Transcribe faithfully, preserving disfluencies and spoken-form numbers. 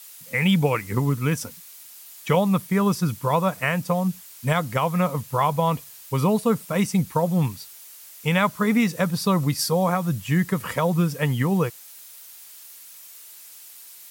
anybody who would listen. John the Fearless's brother Anton, now governor of Brabant, was also facing problems. In our previous episode, we saw how the Duke of Gelders and Jülich